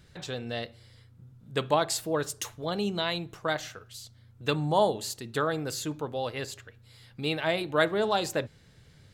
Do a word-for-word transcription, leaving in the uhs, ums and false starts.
Imagine that the Bucs forced twenty-nine pressures, the most during the Super Bowl history. I mean, I, I realize that